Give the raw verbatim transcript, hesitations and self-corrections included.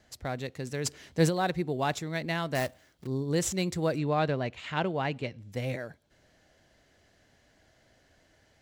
project, because there's there's a lot of people watching right now that listening to what you are, they're like, how do I get there?